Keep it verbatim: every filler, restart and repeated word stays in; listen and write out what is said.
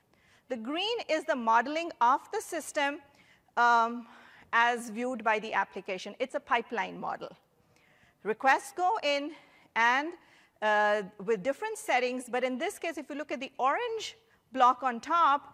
The green is the modeling of the system um, as viewed by the application. It's a pipeline model. Requests go in and uh, with different settings, but in this case, if you look at the orange block on top,